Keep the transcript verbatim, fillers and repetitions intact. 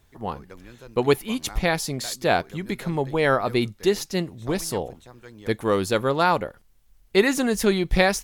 one. But with each passing step, you become aware of a distant whistle that grows ever louder. It isn't until you pass